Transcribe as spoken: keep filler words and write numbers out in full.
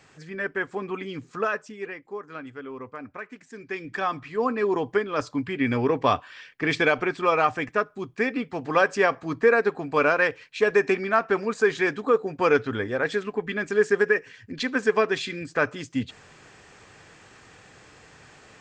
vine pe fondul inflației record la nivel european. Practic suntem campioni europeni la scumpiri în Europa. Creșterea prețurilor a afectat puternic populația, puterea de cumpărare și a determinat pe mulți să-și reducă cumpărăturile. Iar acest lucru, bineînțeles, se vede, începe să se vadă și în statistici.